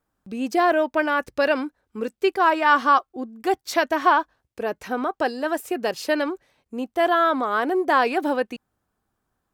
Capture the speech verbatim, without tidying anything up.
बीजारोपणात् परं मृत्तिकायाः उद्गच्छतः प्रथमपल्लवस्य दर्शनं नितराम् आनन्दाय भवति।